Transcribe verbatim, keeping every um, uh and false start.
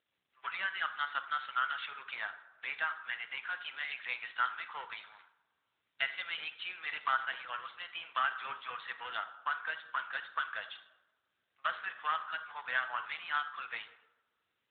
बुढ़िया ने अपना सपना सुनाना शुरू किया। बेटा, मैंने देखा कि मैं एक रेगिस्तान में खो गई हूँ। ऐसे में एक चील मेरे पास आई और उसने तीन बार जोर जोर से बोला, पंकज पंकज पंकज। बस फिर ख्वाब खत्म हो गया और मेरी आंख खुल गई।